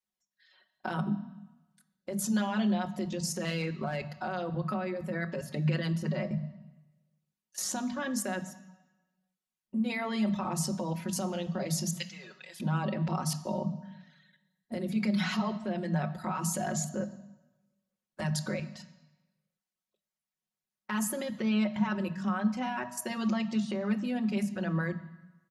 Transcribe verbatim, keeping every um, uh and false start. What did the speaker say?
Um, it's not enough to just say like, oh, we'll call your therapist and get in today. Sometimes that's nearly impossible for someone in crisis to do, if not impossible. And if you can help them in that process, that that's great. Ask them if they have any contacts they would like to share with you in case of an emergency.